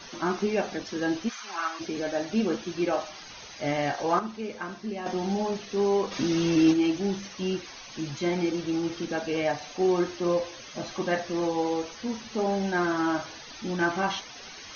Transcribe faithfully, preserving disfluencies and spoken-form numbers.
Anche io apprezzo tantissimo la musica dal vivo e ti dirò, eh, ho anche ampliato molto i miei gusti, i generi di musica che ascolto, ho scoperto tutta una, una fascia